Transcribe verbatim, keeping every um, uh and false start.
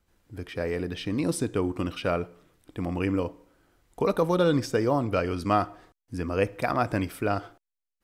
וכשהילד השני עושה טעות או נכשל, אתם אומרים לו, כל הכבוד על הניסיון והיוזמה, זה מראה כמה אתה נפלא.